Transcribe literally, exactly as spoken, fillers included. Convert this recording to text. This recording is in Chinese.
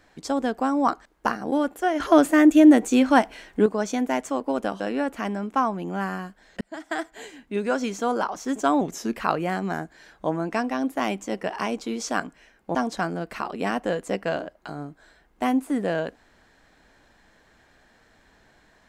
宇宙的官网，把握最后三天的机会，如果现在错过的个月才能报名啦。如果是说老师中午吃烤鸭吗？我们刚刚在这个 I G 上我上传了烤鸭的这个嗯单字的